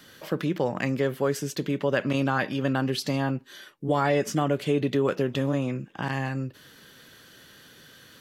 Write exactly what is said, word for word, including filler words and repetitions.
for people and give voices to people that may not even understand why it's not okay to do what they're doing. And